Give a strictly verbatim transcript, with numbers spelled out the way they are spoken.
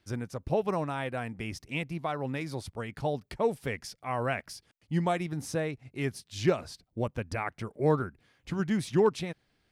and it's a povidone iodine-based antiviral nasal spray called Cofix R X. You might even say it's just what the doctor ordered to reduce your chance